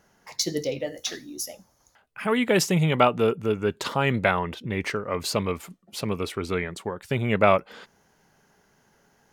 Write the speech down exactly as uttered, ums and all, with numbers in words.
to the data that you're using. How are you guys thinking about the the, the time-bound nature of some of some of this resilience work? Thinking about